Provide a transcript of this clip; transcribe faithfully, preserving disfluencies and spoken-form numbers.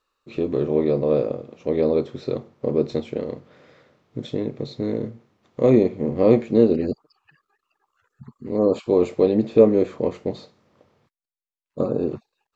Ok, bah je regarderai, euh, je regarderai tout ça. Ah bah tiens, tu as continuer, passer. Ah oui, ah oui, punaise, les... Ouais, je pourrais, je pourrais limite faire mieux, je crois, je pense. Ouais,